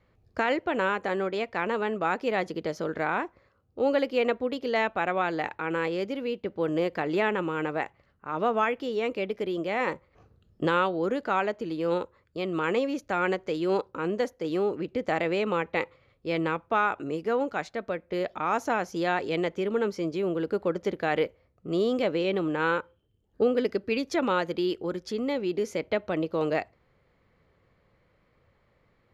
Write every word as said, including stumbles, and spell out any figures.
கல்பனா தன்னுடைய கணவன் பாக்கியராஜ்கிட்ட சொல்கிறா, உங்களுக்கு என்ன பிடிக்கல பரவாயில்ல, ஆனால் எதிர் வீட்டு பொண்ணு கல்யாணமானவ, அவள் வாழ்க்கையை ஏன் கெடுக்கிறீங்க? நான் ஒரு காலத்திலையும் என் மனைவி ஸ்தானத்தையும் அந்தஸ்தையும் விட்டு தரவே மாட்டேன். என் அப்பா மிகவும் கஷ்டப்பட்டு ஆசாசியாக என்னை திருமணம் செஞ்சு உங்களுக்கு கொடுத்துருக்காரு. நீங்கள் வேணும்னா உங்களுக்கு பிடிச்ச மாதிரி ஒரு சின்ன வீடு செட்டப் பண்ணிக்கோங்க.